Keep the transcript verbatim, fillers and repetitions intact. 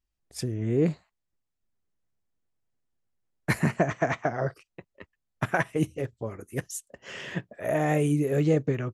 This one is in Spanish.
Sí. Ay, por Dios. Ay, oye, pero